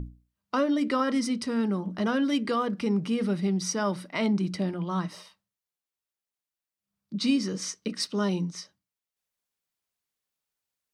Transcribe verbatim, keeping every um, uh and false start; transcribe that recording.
Only God is eternal, and only God can give of himself and eternal life. Jesus explains.